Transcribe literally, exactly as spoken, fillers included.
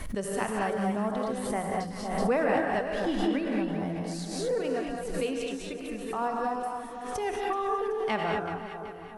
The satellite nodded assent, whereat the pea green man, screwing up his face to fix his eyeglass, stared hard as ever.